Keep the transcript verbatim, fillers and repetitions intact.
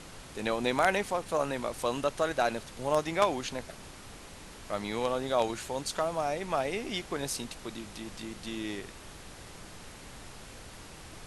Entendeu? O Neymar nem falando Neymar, falando da atualidade, né? Tipo o Ronaldinho Gaúcho, né, cara? Pra mim o Ronaldinho Gaúcho foi um dos caras mais, mais ícone, assim, tipo, de... de, de, de...